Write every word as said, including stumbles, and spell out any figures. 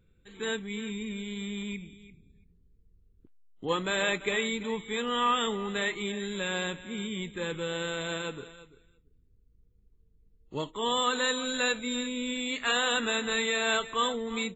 السبيل وما كيد فرعون إلا في تباب وقال الذي آمن يا قوم